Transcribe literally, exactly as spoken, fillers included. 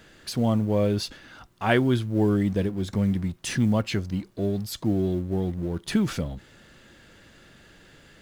Next one was, I was worried that it was going to be too much of the old school World War Two film.